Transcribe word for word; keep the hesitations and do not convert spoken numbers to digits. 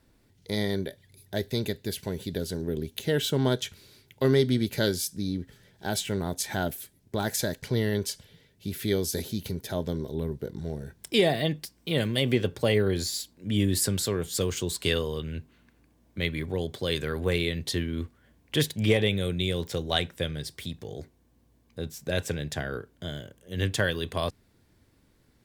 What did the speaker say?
And I think at this point he doesn't really care so much, or maybe because the astronauts have Black Sat clearance, he feels that he can tell them a little bit more. Yeah, and, you know, maybe the players use some sort of social skill and maybe role play their way into just getting O'Neill to like them as people. That's that's an entire uh, an entirely possible.